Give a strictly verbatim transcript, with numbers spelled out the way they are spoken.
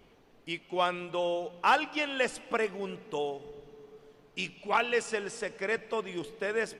Y cuando alguien les preguntó, ¿y cuál es el secreto de ustedes